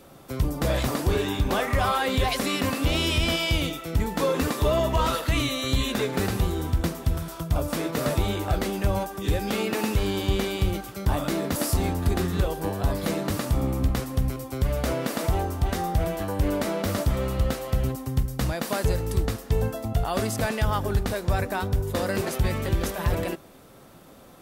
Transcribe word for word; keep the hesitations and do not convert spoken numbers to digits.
وحوي مرة يعذرني لبو لبو باقي يدقني أفكاري أمينو يمينني أنا مسكر له أحب My father too أوريس كان يها قول التكبار كا فورن respect المستحق